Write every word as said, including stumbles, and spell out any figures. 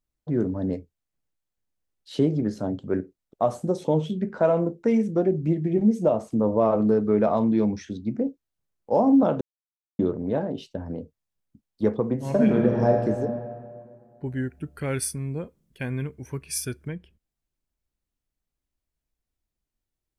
diyorum hani şey gibi sanki böyle aslında sonsuz bir karanlıktayız. Böyle birbirimizle aslında varlığı böyle anlıyormuşuz gibi. O anlarda diyorum ya işte hani Abi yapabilsem böyle herkese. bu büyüklük karşısında kendini ufak hissetmek